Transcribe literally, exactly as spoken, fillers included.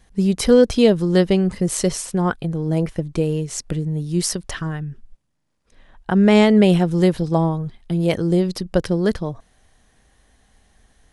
The utility of living consists not in the length of days, but in the use of time. A man may have lived long, and yet lived but a little.